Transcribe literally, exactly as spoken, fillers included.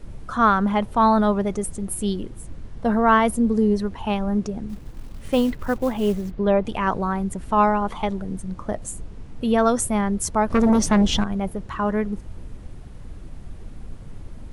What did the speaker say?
Calm had fallen over the distant seas. The horizon blues were pale and dim. Faint purple hazes blurred the outlines of far-off headlands and cliffs. The yellow sand sparkled in the sunshine as if powdered with